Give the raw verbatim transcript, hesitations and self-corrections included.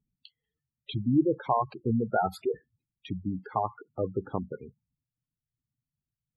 To be the cock in the basket, to be cock of the company.